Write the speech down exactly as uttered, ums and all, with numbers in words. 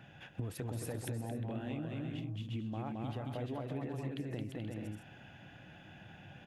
Você consegue tomar um banho de, de mar e já faz uma trilhazinha que tem. tem, tem.